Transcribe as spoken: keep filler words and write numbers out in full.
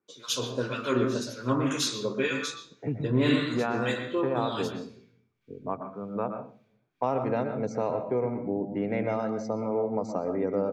Los observatorios astronómicos europeos tenían instrumentos como este. Baktığında harbiden mesela atıyorum bu dine inanan insanlar olmasaydı ya da